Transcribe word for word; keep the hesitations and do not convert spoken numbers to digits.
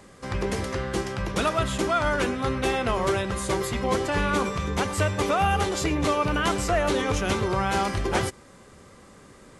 Well, I wish you were in London or in some seaport town. I'd set my foot on the steamboat and I'd sail the ocean round. I'd